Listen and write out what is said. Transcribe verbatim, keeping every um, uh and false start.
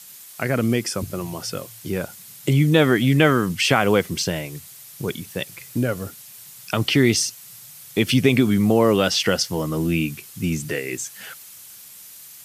I got to make something of myself. Yeah. And you've never, you've never shied away from saying what you think. Never. I'm curious if you think it would be more or less stressful in the league these days.